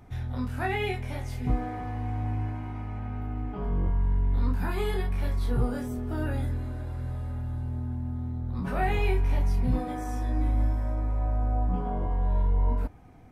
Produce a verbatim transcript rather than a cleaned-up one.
I'm praying to catch you. I'm praying to catch you whispering. I'm praying to catch me listening.